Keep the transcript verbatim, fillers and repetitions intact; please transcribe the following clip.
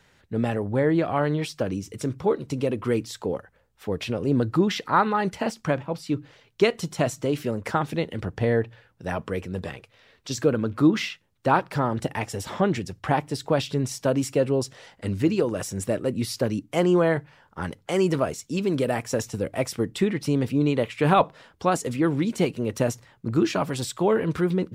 No matter where you are in your studies, it's important to get a great score. Fortunately, Magoosh Online Test Prep helps you get to test day feeling confident and prepared without breaking the bank. Just go to magoosh dot com to access hundreds of practice questions, study schedules, and video lessons that let you study anywhere, on any device. Even get access to their expert tutor team if you need extra help. Plus, if you're retaking a test, Magoosh offers a score improvement